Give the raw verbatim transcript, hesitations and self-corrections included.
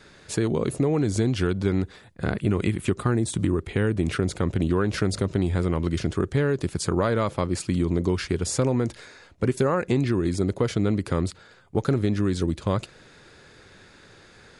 Say, well, if no one is injured, then, uh, you know, if, if your car needs to be repaired, the insurance company, your insurance company has an obligation to repair it. If it's a write-off, obviously you'll negotiate a settlement. But if there are injuries, then the question then becomes, what kind of injuries are we talking?